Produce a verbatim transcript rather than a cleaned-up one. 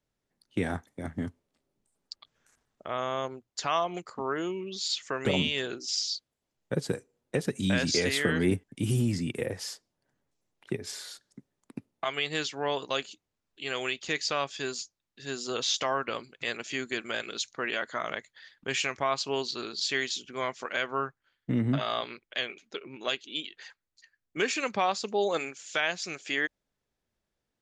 Yeah, yeah, yeah. Um, Tom Cruise for Dumb. me is That's a that's an easy S S for tier. me. Easy S. Yes. I mean, his role, like, you know, when he kicks off his his uh, stardom in A Few Good Men is pretty iconic. Mission Impossible is a series that's been going on forever. Hmm. Um, and th like e Mission Impossible and Fast and Furious